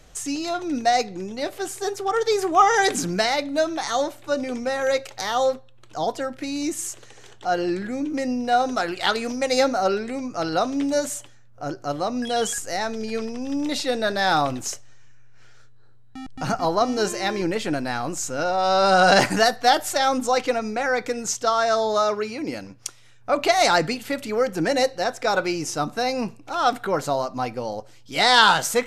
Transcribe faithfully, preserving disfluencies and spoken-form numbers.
Sium magnificence? What are these words? Magnum, alphanumeric, al altarpiece, aluminum, aluminium, alum, alumnus, al alumnus ammunition announce. Uh, alumnus ammunition announce. Uh, that, that sounds like an American-style uh, reunion. Okay, I beat fifty words a minute. That's gotta be something. Oh, of course I'll up my goal. Yeah, six